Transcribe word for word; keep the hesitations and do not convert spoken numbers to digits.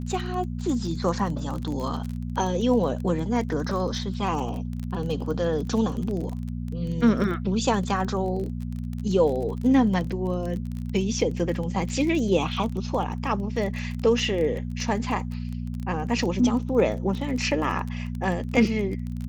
家自己做饭比较多，呃，因为我我人在德州，是在呃美国的中南部，嗯嗯嗯，不像加州有那么多可以选择的中餐，其实也还不错啦，大部分都是川菜，啊、但是我是江嗯苏人，我虽然吃辣，呃，但嗯是